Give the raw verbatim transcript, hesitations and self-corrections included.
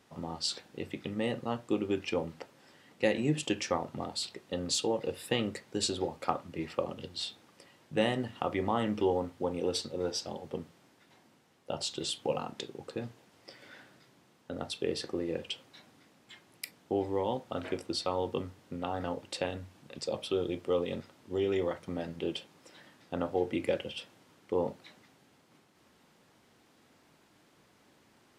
mask. If you can make that good of a jump, get used to Trout Mask and sort of think this is what Captain Beefheart is. Then have your mind blown when you listen to this album. That's just what I do, okay? And that's basically it. Overall, I'd give this album a nine out of ten. It's absolutely brilliant, really recommended, and I hope you get it. But